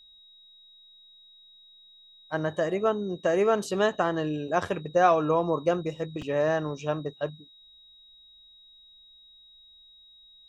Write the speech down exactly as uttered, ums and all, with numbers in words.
انا تقريبا تقريبا سمعت عن الاخر بتاعه، اللي هو مرجان بيحب جيهان وجيهان بتحب.